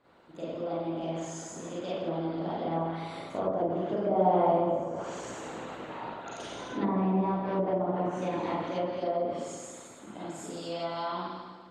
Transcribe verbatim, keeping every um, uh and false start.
Tiap bulannya guys, jadi tiap bulan itu ada sobat gitu guys. Nah ini aku udah makan siang aja guys, makan siang.